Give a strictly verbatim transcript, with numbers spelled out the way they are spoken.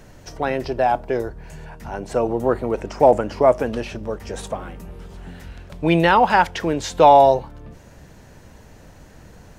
flange adapter, and so we're working with a twelve inch rough, and this should work just fine. We now have to install